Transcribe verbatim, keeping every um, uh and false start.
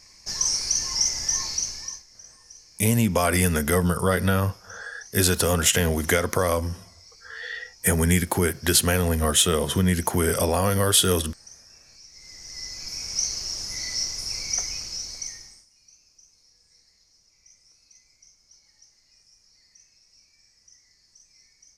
anybody in the government right now is it to understand we've got a problem and we need to quit dismantling ourselves. We need to quit allowing ourselves to.